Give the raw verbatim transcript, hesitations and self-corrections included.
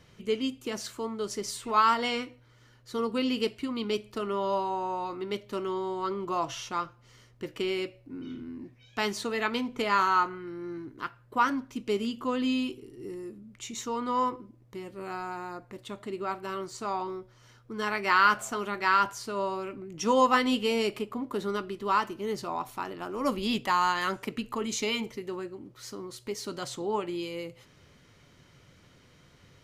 I delitti a sfondo sessuale sono quelli che più mi mettono, mi mettono angoscia, perché mh, penso veramente a, mh, a quanti pericoli eh, ci sono per, uh, per ciò che riguarda, non so, un, una ragazza, un ragazzo, giovani che, che comunque sono abituati, che ne so, a fare la loro vita, anche piccoli centri dove sono spesso da soli e